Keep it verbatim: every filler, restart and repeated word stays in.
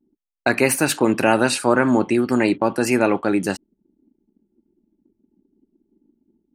Aquestes contrades foren motiu d'una hipòtesi de localització.